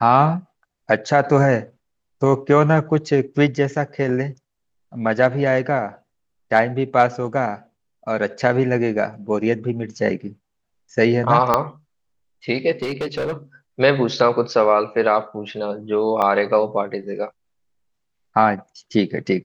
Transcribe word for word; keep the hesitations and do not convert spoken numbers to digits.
हाँ, अच्छा तो है। तो क्यों ना कुछ क्विज जैसा खेल ले। मजा भी आएगा, टाइम भी पास होगा, और अच्छा भी लगेगा, बोरियत भी मिट जाएगी। सही है ना? हाँ हाँ, ठीक है ठीक है, चलो। मैं पूछता हूँ कुछ सवाल, फिर आप पूछना, जो हारेगा वो पार्टी देगा। हाँ, ठीक है, ठीक।